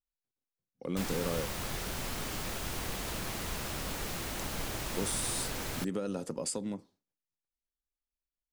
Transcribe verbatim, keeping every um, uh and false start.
ولا انت ايه رأيك؟ بص، دي بقى اللي هتبقى صدمة.